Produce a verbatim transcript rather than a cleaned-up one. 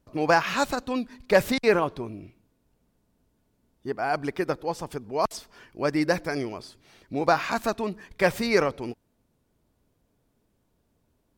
مباحثة كثيرة. يبقى قبل كده اتوصفت بوصف، ودي ده تاني وصف. مباحثة كثيرة